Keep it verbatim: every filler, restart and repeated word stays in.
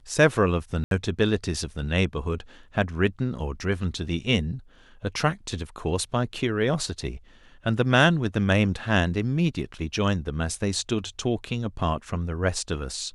Several of the notabilities of the neighborhood had ridden or driven to the inn, attracted of course by curiosity, and the man with the maimed hand immediately joined them as they stood talking apart from the rest of us.